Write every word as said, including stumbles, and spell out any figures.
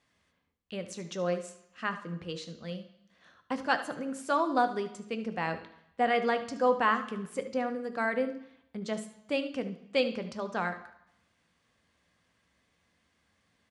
answered Joyce, half impatiently. "I've got something so lovely to think about that I'd like to go back and sit down in the garden and just think and think until dark."